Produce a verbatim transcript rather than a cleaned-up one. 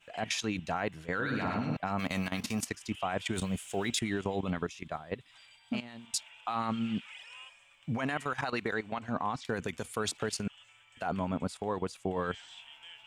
actually died very young um, in nineteen sixty-five. She was only forty-two years old whenever she died. And um, whenever Halle Berry won her Oscar, like the first person that moment was for was for